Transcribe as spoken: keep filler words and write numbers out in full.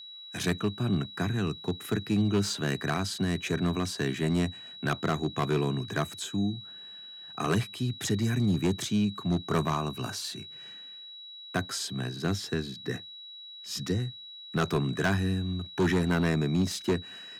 řekl pan Karel Kopfrkingl své krásné černovlasé ženě na prahu pavilonu dravců a lehký předjarní větřík mu provál vlasy. Tak jsme zase zde. Zde, na tom drahém, požehnaném místě,